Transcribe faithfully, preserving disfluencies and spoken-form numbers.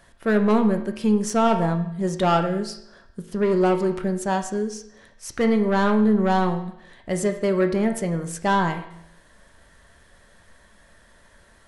For a moment the king saw them, his daughters, the three lovely princesses, spinning round and round as if they were dancing in the sky.